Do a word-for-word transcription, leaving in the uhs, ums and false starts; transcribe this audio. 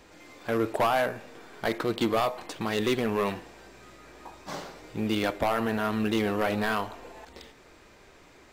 I require I could give up to my living room in the apartment I'm living right now.